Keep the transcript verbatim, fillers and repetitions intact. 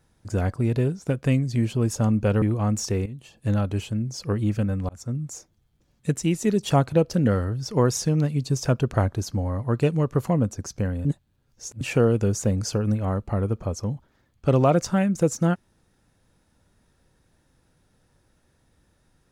exactly it is that things usually sound better on stage, in auditions, or even in lessons. It's easy to chalk it up to nerves or assume that you just have to practice more or get more performance experience. Sure, those things certainly are part of the puzzle, but a lot of times that's not